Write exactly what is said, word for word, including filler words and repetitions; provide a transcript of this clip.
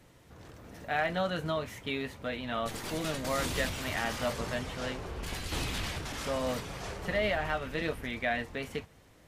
I know there's no excuse, but you know, school and work definitely adds up eventually. So today I have a video for you guys, basically